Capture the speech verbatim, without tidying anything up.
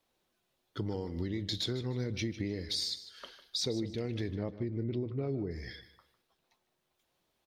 Come on, we need to turn on our G P S, so we don't end up in the middle of nowhere.